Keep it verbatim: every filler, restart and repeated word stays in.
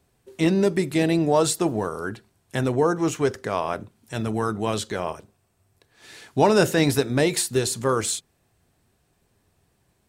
In the beginning was the Word, and the Word was with God, and the Word was God. One of the things that makes this verse